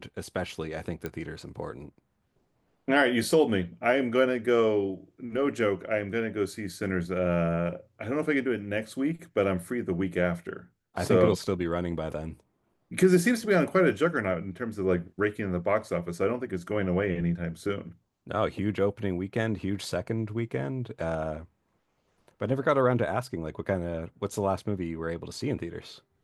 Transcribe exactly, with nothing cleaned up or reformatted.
especially, I think the theater is important. All right, you sold me. I am going to go, no joke, I am going to go see Sinners. Uh, I don't know if I can do it next week, but I'm free the week after. I so, think it'll still be running by then. Because it seems to be on quite a juggernaut in terms of like raking in the box office. I don't think it's going away anytime soon. No, huge opening weekend, huge second weekend. Uh, but I never got around to asking, like, what kind of, what's the last movie you were able to see in theaters?